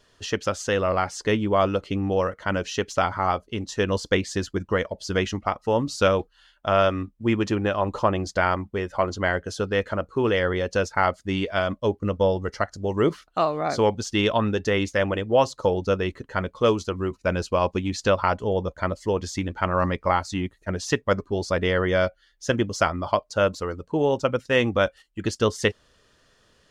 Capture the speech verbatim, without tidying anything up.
ships that sail Alaska, you are looking more at kind of ships that have internal spaces with great observation platforms. So um, we were doing it on Connings Dam with Holland America. So their kind of pool area does have the um, openable, retractable roof. Oh, right. So obviously on the days then when it was colder, they could kind of close the roof then as well. But you still had all the kind of floor-to-ceiling panoramic glass. So you could kind of sit by the poolside area. Some people sat in the hot tubs or in the pool type of thing, but you could still sit